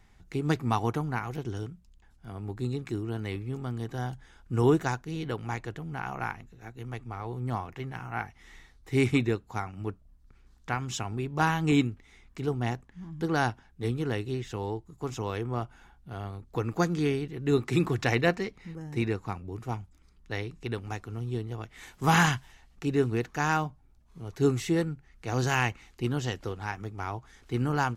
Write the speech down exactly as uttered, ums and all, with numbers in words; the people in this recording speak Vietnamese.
cái mạch máu trong não rất lớn. À, một cái nghiên cứu là nếu như mà người ta nối các cái động mạch ở trong não lại, các cái mạch máu nhỏ trên não lại, thì được khoảng một trăm sáu mươi ba nghìn ki lô mét. Ừ. Tức là nếu như lấy cái số con số ấy mà uh, quấn quanh cái đường kính của trái đất ấy, vâng. thì được khoảng bốn vòng. Đấy, cái động mạch của nó nhiều như vậy. Và cái đường huyết cao thường xuyên kéo dài thì nó sẽ tổn hại mạch máu, thì nó làm